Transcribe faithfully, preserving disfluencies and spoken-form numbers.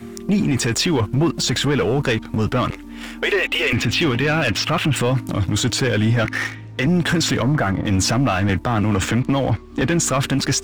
ni initiativer mod seksuelle overgreb mod børn. Og et af de her initiativer, det er, at straffen for, og nu citerer jeg lige her, anden kønslig omgang end samleje med et barn under femten år, ja, den straf, den skal